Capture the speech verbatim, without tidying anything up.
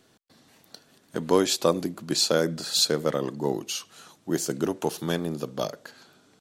A boy standing beside several goats, with a group of men in the back.